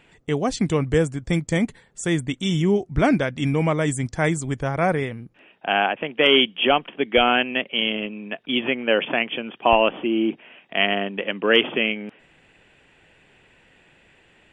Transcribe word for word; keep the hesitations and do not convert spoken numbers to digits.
A Washington-based think tank says the E U blundered in normalizing ties with Harare. Uh, I think they jumped the gun in easing their sanctions policy and embracing